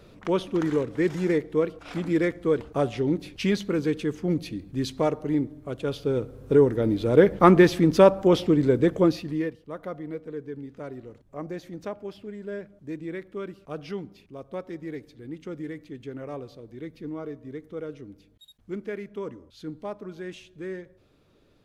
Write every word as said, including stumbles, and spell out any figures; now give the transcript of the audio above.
posturilor de directori și directori adjuncți, cincisprezece funcții dispar prin această reorganizare. Am desfințat posturile de consilieri la cabinetele demnitarilor. Am desfințat posturile de directori adjuncți la toate direcțiile. Nici o direcție generală sau direcție nu are directori adjuncți. În teritoriu sunt patruzeci de